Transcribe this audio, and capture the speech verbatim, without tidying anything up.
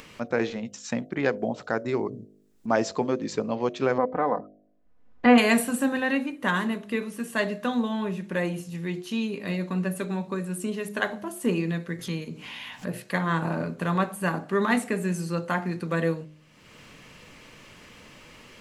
Quanta gente, sempre é bom ficar de olho. Mas, como eu disse, eu não vou te levar para lá. É, essas é melhor evitar, né? Porque você sai de tão longe para ir se divertir, aí acontece alguma coisa assim, já estraga o passeio, né? Porque vai ficar traumatizado. Por mais que às vezes o ataque de tubarão